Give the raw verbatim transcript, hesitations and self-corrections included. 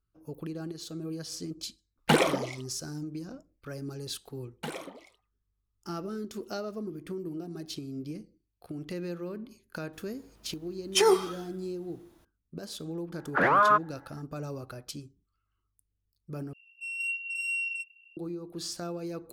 okuliraana essomero lya Saint Nsambya Primary School. Abantu abava mu bitundu nga Makindye, ku Ntebe Road, Katwe, Kibuye n'ebiraanyeewo basobola obutatuuka mu kibuga Kampala wakati. Bano y'oku ssaawa ya